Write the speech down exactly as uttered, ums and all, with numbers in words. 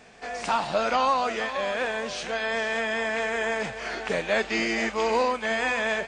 صحرای عشق دل دیوونه